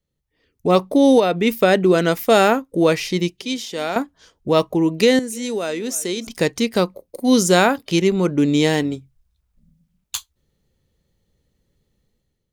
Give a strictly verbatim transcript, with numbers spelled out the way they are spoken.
Wakuu wa B F A D wanafaa kuwashirikisha wakurugenzi wa U S A I D katika kukuza kilimo duniani.